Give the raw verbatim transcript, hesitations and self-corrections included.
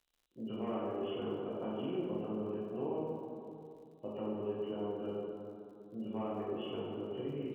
Два решим один, потом будет ноль, потом будет лямбда два минус лямбда три.